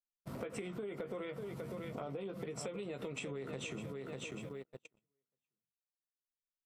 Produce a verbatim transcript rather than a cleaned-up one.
по территории, которая, которая дает представление о том, чего я хочу. Чего я хочу.